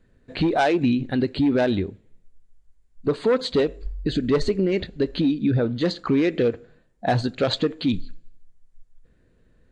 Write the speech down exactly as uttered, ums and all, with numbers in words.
key I D and the key value. The fourth step is to designate the key you have just created as the trusted key.